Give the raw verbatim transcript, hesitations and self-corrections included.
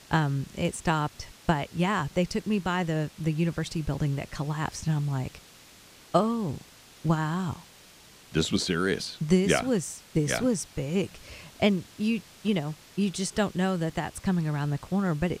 um, it stopped. But yeah, they took me by the, the university building that collapsed. And I'm like, oh, wow. This was serious. This yeah. was, this yeah. was big. And you, you know, you just don't know that that's coming around the corner, but it,